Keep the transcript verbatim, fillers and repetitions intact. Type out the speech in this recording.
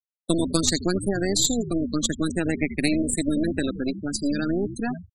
Como consecuencia de eso, como consecuencia de que creímos firmemente lo que dijo la señora ministra,